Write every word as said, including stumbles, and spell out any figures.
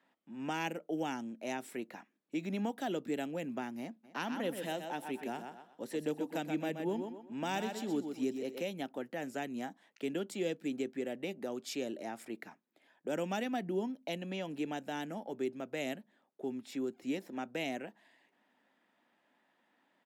mar wang' e Afrika. Higni mokalo piero ang'wen bang'e, Amref Health Africa osedoko kambi maduong' mar chiwo thieth e Kenya kod Tanzania kendo tiyo e pinje piero adek gauchiel e Afrika. Dwaro mare maduong' en miyo ngima dhano obed maber kuom chiwo thieth maber